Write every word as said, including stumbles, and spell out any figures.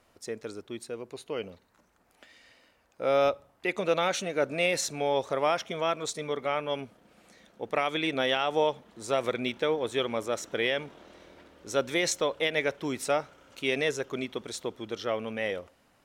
Centar za tujce v Postojno. Tekom današnjega dne smo hrvaškim varnostnim organom opravili najavo za vrnitev oziroma za sprejem za dvesto enega tujca, ki je nezakonito prestopil državno mejo.